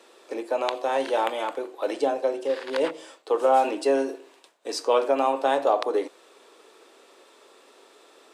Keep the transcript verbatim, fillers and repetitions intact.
click करना होता है, या हमें यहाँ पे अधिक जानकारी के लिए थोड़ा नीचे स्क्रॉल करना होता है तो आपको देख